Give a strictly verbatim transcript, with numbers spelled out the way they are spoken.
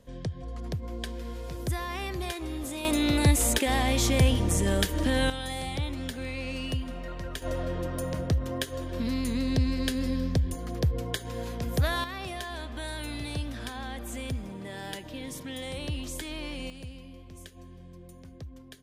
Diamonds in the sky, shades of pearl and green. Mm-hmm. Fire burning hearts in darkest places.